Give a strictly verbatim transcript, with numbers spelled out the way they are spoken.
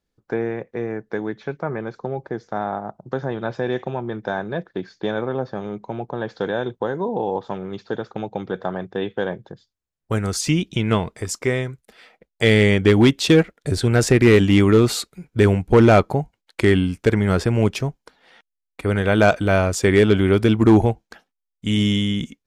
The, eh, The Witcher también es como que está, pues hay una serie como ambientada en Netflix. ¿Tiene relación como con la historia del juego o son historias como completamente diferentes? Bueno, sí y no. Es que eh, The Witcher es una serie de libros de un polaco que él terminó hace mucho, que bueno, era la, la serie de los libros del brujo. Y